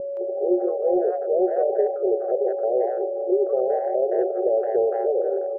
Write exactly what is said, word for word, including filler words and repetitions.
Information to the public policy, please ask at international affairs.